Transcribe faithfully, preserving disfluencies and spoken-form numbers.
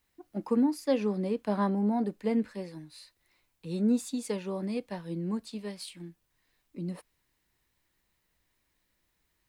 On commence sa journée par un moment de pleine présence et initie sa journée par une motivation, une